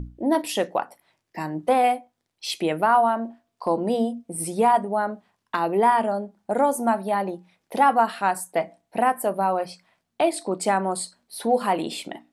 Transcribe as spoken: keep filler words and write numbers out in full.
Na przykład canté, śpiewałam, comí, zjadłam, hablaron, rozmawiali, trabajaste, pracowałeś, escuchamos, słuchaliśmy.